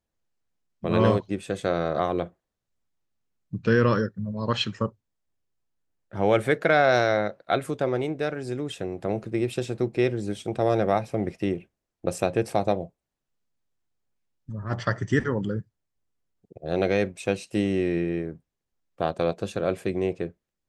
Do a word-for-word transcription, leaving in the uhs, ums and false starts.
ولا ناوي اه. تجيب شاشة أعلى؟ انت ايه رأيك؟ انا ما اعرفش الفرق. هو الفكرة ألف وثمانين ده الريزولوشن، انت ممكن تجيب شاشة تو كيه الريزولوشن طبعا يبقى أحسن بكتير، بس هتدفع طبعا. هدفع كتير ولا ايه؟ يعني أنا جايب شاشتي بتاع تلتاشر ألف جنيه كده.